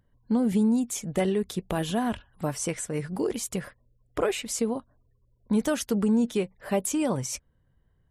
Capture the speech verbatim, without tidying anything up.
но винить далекий пожар во всех своих горестях проще всего. Не то чтобы Нике хотелось,